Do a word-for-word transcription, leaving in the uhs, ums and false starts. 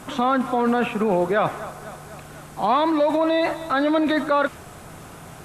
सांझ पड़ना शुरू हो गया। आम लोगों ने अंजुमन के कार